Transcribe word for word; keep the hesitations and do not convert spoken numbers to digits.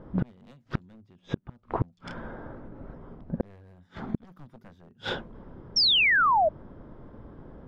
daje, jak to będzie w przypadku yy, na komputerze już.